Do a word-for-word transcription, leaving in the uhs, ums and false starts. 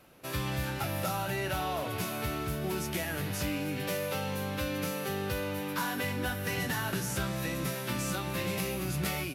I thought it all was guaranteed. I made nothing out of something.